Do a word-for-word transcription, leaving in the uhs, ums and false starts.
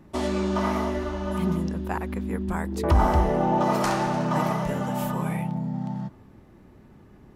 And in the back of your parked car, I could build a fort.